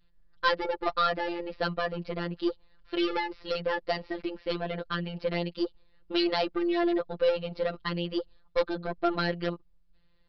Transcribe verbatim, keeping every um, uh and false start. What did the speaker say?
అదనపు ఆదాయాన్ని సంపాదించడానికి, ఫ్రీలాన్స్ లేదా కన్సల్టింగ్ సేవలను అందించడానికి మీ నైపుణ్యాలను ఉపయోగించడం అనేది ఒక గొప్ప మార్గం.